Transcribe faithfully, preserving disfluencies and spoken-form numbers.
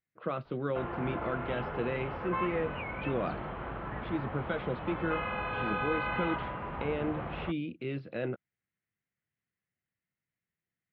across the world to meet our guest today, Cynthia Joy. She's a professional speaker, she's a voice coach, and she is an